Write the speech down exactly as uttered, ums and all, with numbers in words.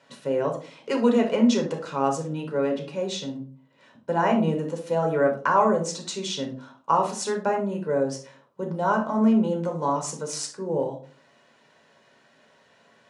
failed, it would have injured the cause of Negro education. But I knew that the failure of our institution, officered by Negroes, would not only mean the loss of a school,